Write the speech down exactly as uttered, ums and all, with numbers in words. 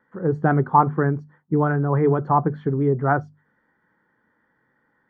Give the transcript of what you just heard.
Islamic conference. You want to know, hey, what topics should we address?